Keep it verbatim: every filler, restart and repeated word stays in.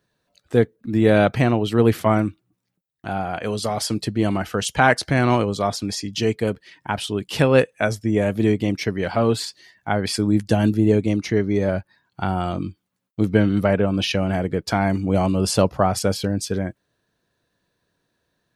The the uh, panel was really fun. Uh, it was awesome to be on my first PAX panel. It was awesome to see Jacob absolutely kill it as the uh, video game trivia host. Obviously, we've done video game trivia. Um, we've been invited on the show and had a good time. We all know the cell processor incident.